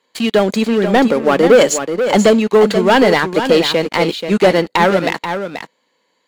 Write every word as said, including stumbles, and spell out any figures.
you don't even remember what it is. And then you go to run an application and you get an error message.